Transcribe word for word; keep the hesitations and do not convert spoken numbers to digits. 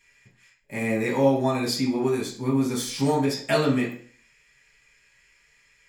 And they all wanted to see what was, what was the strongest element